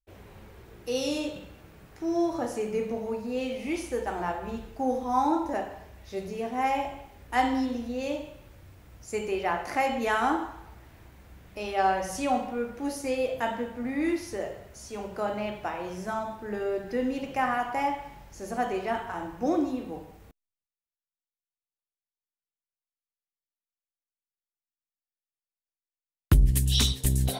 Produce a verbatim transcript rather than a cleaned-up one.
Et pour se débrouiller juste dans la vie courante, je dirais un millier, c'est déjà très bien. Et euh, si on peut pousser un peu plus, si on connaît par exemple deux mille caractères, ce sera déjà un bon niveau.